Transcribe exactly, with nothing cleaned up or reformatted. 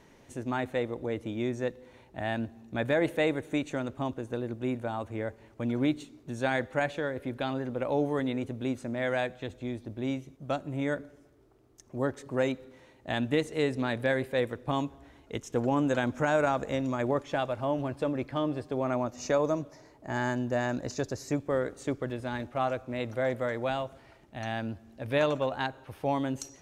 This is my favorite way to use it. Um, my very favorite feature on the pump is the little bleed valve here. When you reach desired pressure, if you've gone a little bit over and you need to bleed some air out, just use the bleed button here. Works great. Um, this is my very favorite pump. It's the one that I'm proud of in my workshop at home. When somebody comes, it's the one I want to show them. And um, it's just a super, super designed product, made very, very well. Um, available at Performance.